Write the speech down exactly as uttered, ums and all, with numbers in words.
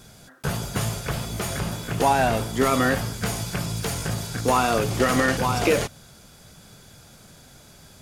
Wild drummer. Wild drummer. Wild. Skip.